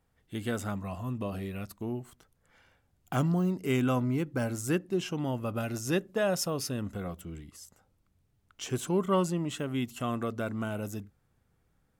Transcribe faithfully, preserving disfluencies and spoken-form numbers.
یکی از همراهان با حیرت گفت: اما این اعلامیه بر ضد شما و بر ضد اساس امپراتوری است. چطور راضی می‌شوید که آن را در معرض